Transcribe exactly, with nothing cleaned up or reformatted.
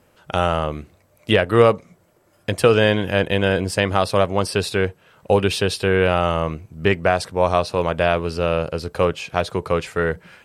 Um, yeah, I grew up until then in, a, in the same household. I have one sister, older sister, um, big basketball household. My dad was a, as a coach, high school coach for